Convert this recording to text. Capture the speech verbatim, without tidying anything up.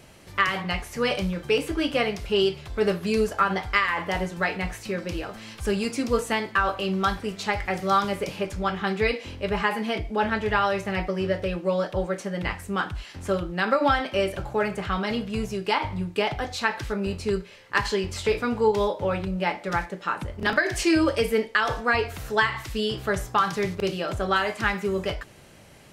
ad next to it, and you're basically getting paid for the views on the ad that is right next to your video. So YouTube will send out a monthly check as long as it hits one hundred. If it hasn't hit one hundred dollars, then I believe that they roll it over to the next month. So number one is according to how many views you get, you get a check from YouTube, actually straight from Google, or you can get direct deposit. Number two is an outright flat fee for sponsored videos. A lot of times you will get